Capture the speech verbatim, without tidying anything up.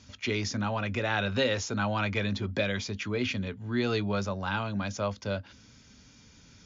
Jason, I want to get out of this and I want to get into a better situation. It really was allowing myself to